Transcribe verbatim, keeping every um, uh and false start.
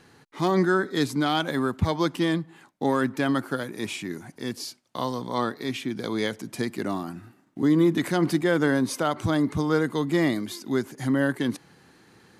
Hunger is not a Republican or a Democrat issue. It's all of our issue that we have to take it on. We need to come together and stop playing political games with Americans.